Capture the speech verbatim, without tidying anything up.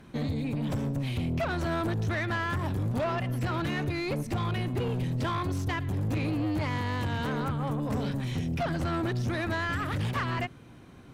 Cause I'm a dreamer, what it's gonna be, it's gonna be, don't stop me now. Cause I'm a dreamer.